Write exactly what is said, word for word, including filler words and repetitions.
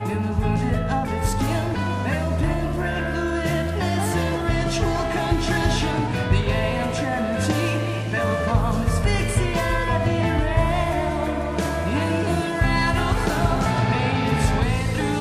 In the wounded of its skin, they'll pinprick the witness in ritual contrition. The A M Trinity fell upon asphyxia derailed. In the rattles of pain, sway through